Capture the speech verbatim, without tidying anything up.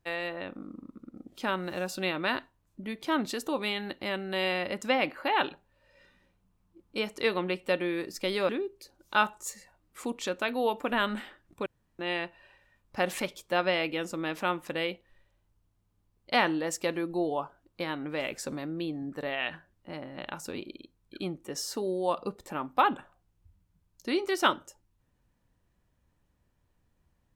eh, kan resonera med. Du kanske står vid en, en, ett vägskäl. Ett ögonblick där du ska göra ut. Att fortsätta gå på den, på den eh, perfekta vägen som är framför dig. Eller ska du gå en väg som är mindre, eh, alltså inte så upptrampad. Det är intressant.